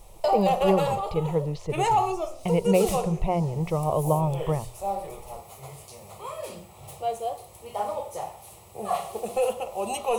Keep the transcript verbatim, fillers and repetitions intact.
Something was brilliant in her lucidity, and it made her companion draw a long breath. 맛있어요? 우리 나눠 먹자. 언니 거